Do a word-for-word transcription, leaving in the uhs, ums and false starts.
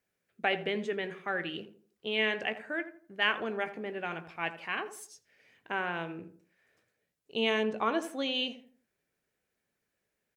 by Benjamin Hardy. And I've heard that one recommended on a podcast. Um, and honestly,